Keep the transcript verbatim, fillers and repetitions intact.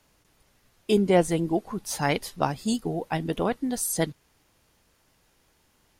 In der Sengoku-Zeit war Higo ein bedeutendes Zentrum.